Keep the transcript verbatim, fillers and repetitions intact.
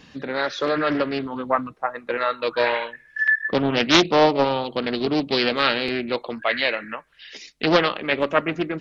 Entrenar solo no es lo mismo que cuando estás entrenando con, con un equipo, con, con el grupo y demás, y los compañeros, ¿no? Y bueno, me costó al principio